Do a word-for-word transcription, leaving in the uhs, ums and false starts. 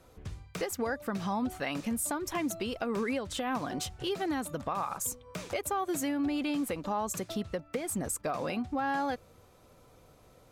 This work-from-home thing can sometimes be a real challenge, even as the boss. It's all the Zoom meetings and calls to keep the business going, while at